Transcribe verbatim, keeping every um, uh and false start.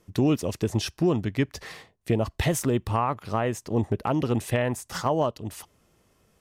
Doles auf dessen Spuren begibt, wie er nach Paisley Park reist und mit anderen Fans trauert und